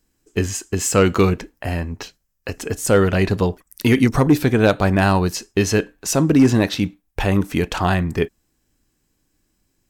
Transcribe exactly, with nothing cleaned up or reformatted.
is is so good, and it's it's so relatable. You you probably figured it out by now. Is is that somebody isn't actually paying for your time. That